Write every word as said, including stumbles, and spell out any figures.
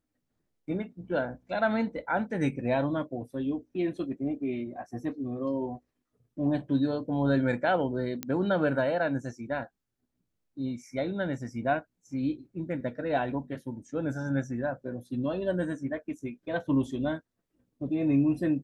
Tiene, o sea, claramente, antes de crear una cosa, yo pienso que tiene que hacerse primero un estudio como del mercado, de, de una verdadera necesidad. Y si hay una necesidad, sí intenta crear algo que solucione esa necesidad, pero si no hay una necesidad que se quiera solucionar, no tiene ningún sen-